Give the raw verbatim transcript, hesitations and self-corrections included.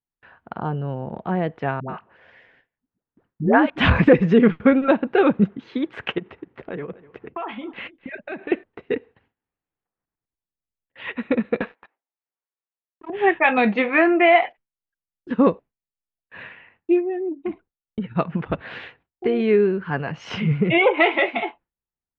あの、あやちゃんライターで自分の頭に火つけてたよって言われて。まさかの自分で。そう。自分で。やば。っていう話。ええ。